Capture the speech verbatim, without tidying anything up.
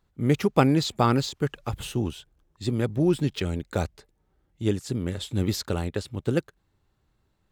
مےٚ چھ پننس پانس پیٹھ افسوس ز مےٚ بوٗز نہٕ چٲنۍ کتھ ییٚلہ ژٕ مےٚ نٔوس کلاینٹس متعلق